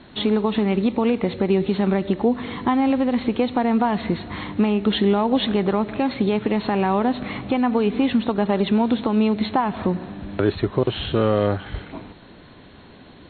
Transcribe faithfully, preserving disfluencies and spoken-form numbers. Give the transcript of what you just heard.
Ο Σύλλογος Ενεργοί Πολίτες περιοχής Αμβρακικού ανέλαβε δραστικές παρεμβάσεις. Μέλη του Συλλόγου συγκεντρώθηκαν στη γέφυρα Σαλαώρας για να βοηθήσουν στον καθαρισμό του στομείου της Τάφρου. Δυστυχώς